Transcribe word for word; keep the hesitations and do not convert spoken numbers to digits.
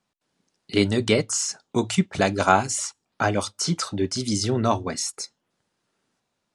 Les Nuggets occupent la grâce à leur titre de division Nord-Ouest.